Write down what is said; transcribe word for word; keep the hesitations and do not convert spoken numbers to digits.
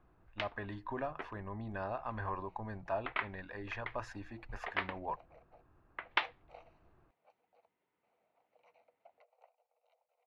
La película fue nominada a Mejor Documental en el Asia Pacific Screen Award.